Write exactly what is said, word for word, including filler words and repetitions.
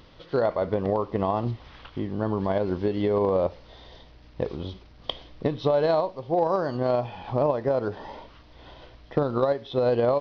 strap I've been working on. You remember my other video, uh, it was inside out before, and uh, well, I got her turned right side out.